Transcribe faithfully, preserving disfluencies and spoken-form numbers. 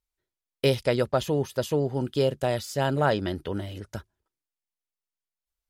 ehkä jopa suusta suuhun kiertäessään laimentuneilta.